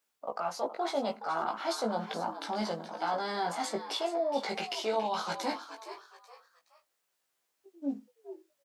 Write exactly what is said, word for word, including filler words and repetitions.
그러니까 서폿이니까 할 수 있는 것도 막 정해져 있는 거야. 나는 사실 티모 되게 귀여워하거든?